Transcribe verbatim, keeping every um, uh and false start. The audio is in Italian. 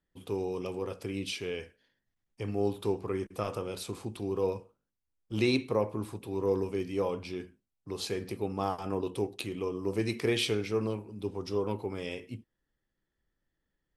molto lavoratrice e molto proiettata verso il futuro, lì proprio il futuro lo vedi oggi, lo senti con mano, lo tocchi, lo, lo vedi crescere giorno dopo giorno come i